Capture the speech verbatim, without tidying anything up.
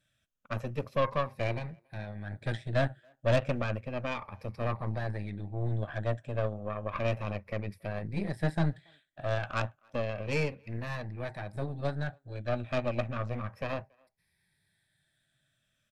هتديك طاقة فعلا، آه، ما انكرش ده. ولكن بعد كده بقى هتتراكم بقى زي دهون وحاجات كده و- وحاجات على الكبد، فدي اساسا آه، هت غير انها دلوقتي هتزود وزنك، وده الحاجة اللي احنا عاوزين عكسها.